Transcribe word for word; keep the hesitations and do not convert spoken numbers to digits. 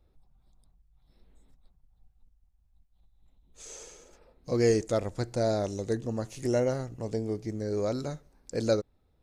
Ok, esta respuesta la tengo más que clara, no tengo que ni dudarla. Es la